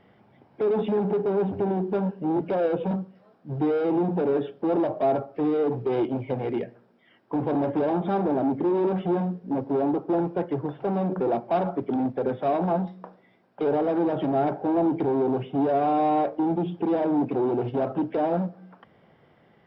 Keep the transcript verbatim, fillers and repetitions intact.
pero siempre todo esto imita, imita eso del interés por la parte de ingeniería. Conforme fui avanzando en la microbiología, me fui dando cuenta que justamente la parte que me interesaba más era la relacionada con la microbiología industrial, microbiología aplicada,